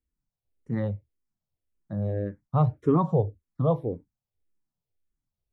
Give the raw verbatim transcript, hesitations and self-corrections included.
T. Ee, ha trafo. Trafo.